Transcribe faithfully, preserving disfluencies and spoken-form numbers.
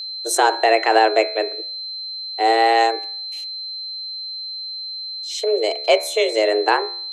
Bu saatlere kadar bekledim. Ee, şimdi Etsy üzerinden